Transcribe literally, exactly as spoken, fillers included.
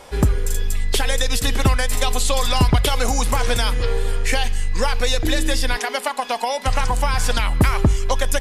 Charlie, they be sleeping on that nigga for so long, but tell me who's rapping now. Okay, rapper your PlayStation, I can't be fuck up, open crack of fast now. Ah, okay, take